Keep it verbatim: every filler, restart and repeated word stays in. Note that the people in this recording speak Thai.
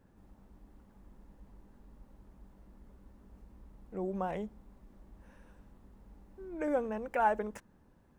รู้ไหมเรื่องนั้นกลายเป็น